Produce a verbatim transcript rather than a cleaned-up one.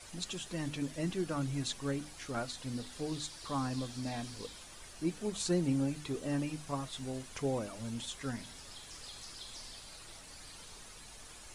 Mister Stanton entered on his great trust in the fullest prime of manhood, equal seemingly to any possible toil and strength.